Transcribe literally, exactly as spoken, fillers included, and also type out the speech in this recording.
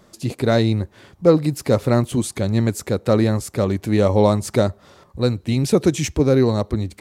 z tých krajín Belgická, Francúzska, Nemecka, Talianska, Litvy a Holandska. Len tým sa totiž podarilo naplniť